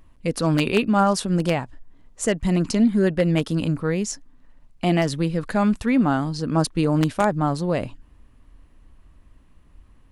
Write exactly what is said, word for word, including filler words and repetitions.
"It's only eight miles from the Gap," said Pennington, who had been making inquiries. "And as we have come three miles, it must be only five miles away."